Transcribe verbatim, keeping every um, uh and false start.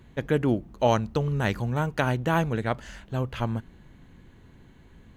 แต่กระดูกอ่อนตรงไหนของร่างกายได้หมดเลยครับเราทำ